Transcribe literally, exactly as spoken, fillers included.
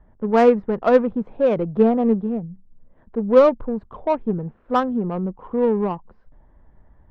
The waves went over his head again and again. The whirlpools caught him and flung him on the cruel rocks.